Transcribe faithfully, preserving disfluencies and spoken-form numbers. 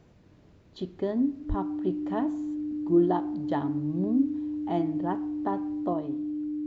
Chicken Paprikas Gulab Jamun and Ratatouille